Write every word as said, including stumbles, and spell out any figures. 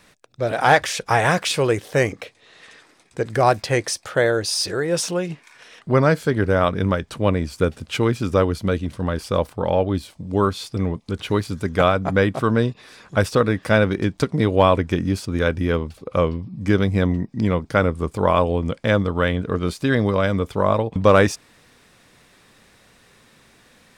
But I actually, I actually think that God takes prayer seriously. When I figured out in my twenties that the choices I was making for myself were always worse than the choices that God made for me, I started kind of, it took me a while to get used to the idea of, of giving him, you know, kind of the throttle and the, and the reins, or the steering wheel and the throttle. But I